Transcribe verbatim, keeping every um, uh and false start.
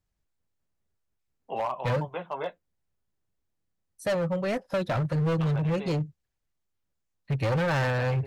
Ủa, ủa Kiểu không biết không biết. sao mà không biết, tôi chọn tình thương mình không biết gì. Thì kiểu nó là